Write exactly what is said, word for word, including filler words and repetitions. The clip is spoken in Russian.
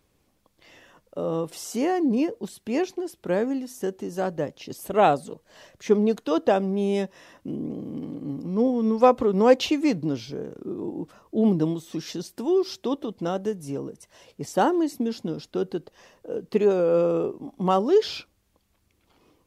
все они успешно справились с этой задачей сразу. Причем никто там не... Ну, ну, вопрос, ну, очевидно же, умному существу, что тут надо делать. И самое смешное, что этот трё... малыш,